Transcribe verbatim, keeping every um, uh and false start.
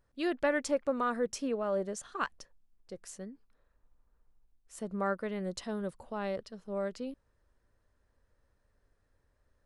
"You had better take Mamma her tea while it is hot, Dixon," said Margaret in a tone of quiet authority.